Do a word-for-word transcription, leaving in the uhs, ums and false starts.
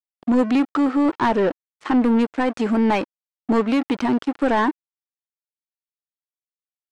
मोब्लिब गोहो आरो सान्दुंनिफ्राय दिहुननाय मोब्लिब बिथांखिफोरा